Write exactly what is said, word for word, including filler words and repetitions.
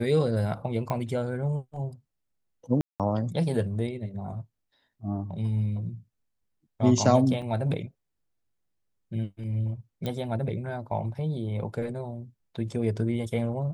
chủ yếu là ông dẫn con đi chơi đúng không, Đúng rồi. dắt gia đình đi này nọ. Ờ, Ừm, Rồi đi còn Nha xong Trang ngoài tắm biển, ừm, Nha Trang ngoài tắm biển ra còn thấy gì ok nữa không? Tôi chưa giờ tôi đi Nha Trang luôn á.